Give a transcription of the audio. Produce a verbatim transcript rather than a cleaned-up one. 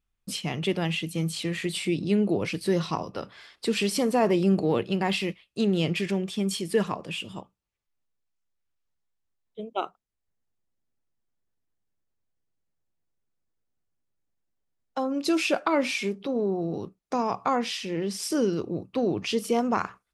前这段时间其实是去英国是最好的，就是现在的英国应该是一年之中天气最好的时候。真的。嗯，就是二十度到二十四五度之间吧。